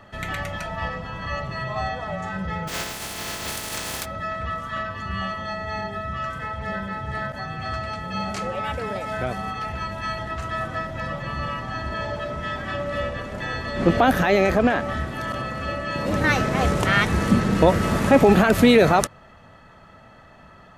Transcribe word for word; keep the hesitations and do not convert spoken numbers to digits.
สวยน่าดูเลยครับคุณป้าขายยังไงครับน่ะให้ให้ทานโอ้ให้ผมทานฟรีเหรอครับ